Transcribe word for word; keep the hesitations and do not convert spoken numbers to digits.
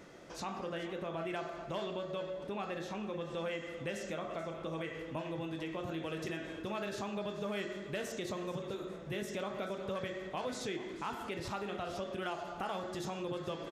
সাম্প্রদায়িকতাবাদীরা দলবদ্ধ, তোমাদের সংঘবদ্ধ হয়ে দেশকে রক্ষা করতে হবে। বঙ্গবন্ধু যে কথাটি বলেছিলেন, তোমাদের সংঘবদ্ধ হয়ে দেশকে সংঘবদ্ধ দেশকে রক্ষা করতে হবে। অবশ্যই আজকের স্বাধীনতার শত্রুরা তারা হচ্ছে সংঘবদ্ধ।